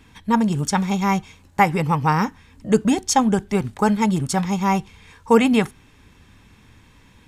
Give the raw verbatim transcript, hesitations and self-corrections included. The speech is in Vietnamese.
năm hai nghìn không trăm hai mươi hai tại huyện Hoàng Hóa. Được biết trong đợt tuyển quân hai nghìn không trăm hai mươi hai, Hội Liên hiệp